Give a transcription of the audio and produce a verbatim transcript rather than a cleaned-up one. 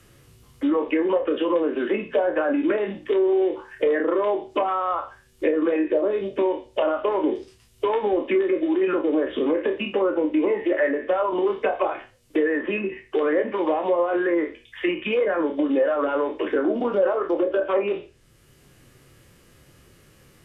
lo que una persona necesita, alimento, eh, ropa, eh, medicamentos, para todo. Todo tiene que cubrirlo con eso. En este tipo de contingencia, el Estado no es capaz de decir, por ejemplo, vamos a darle siquiera a los vulnerables, a los según vulnerables, porque este país